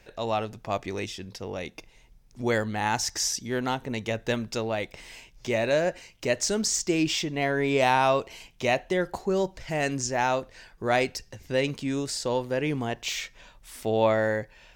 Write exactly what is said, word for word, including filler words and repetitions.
a lot of the population to like wear masks. You're not going to get them to like get a get some stationery out, get their quill pens out, right? Thank you so very much for